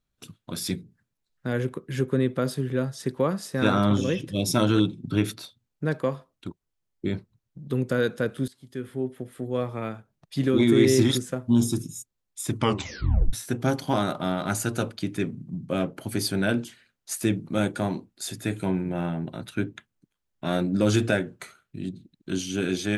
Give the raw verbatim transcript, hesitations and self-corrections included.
aussi. Ah, je, co- je connais pas celui-là. C'est quoi? C'est C'est un un, truc de jeu- drift? ouais, c'est un jeu de drift. D'accord. Tout. Oui, Donc, tu as, tout ce qu'il te faut pour pouvoir euh, oui, oui, piloter c'est et tout juste, ça. mais c'est c'est pas, c'était pas trop un, un, un setup qui était euh, professionnel. C'était euh, comme, c'était comme euh, un truc, un Logitech G- G-